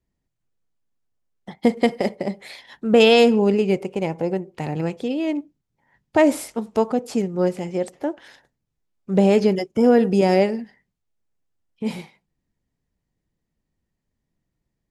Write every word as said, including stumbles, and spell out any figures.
Ve, Juli, yo te quería preguntar algo aquí bien. Pues un poco chismosa, ¿cierto? Ve, yo no te volví a ver.